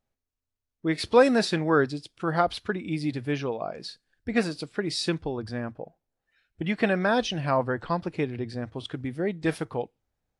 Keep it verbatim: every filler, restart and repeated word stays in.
We explain this in words, it's perhaps pretty easy to visualize, because it's a pretty simple example. But you can imagine how very complicated examples could be very difficult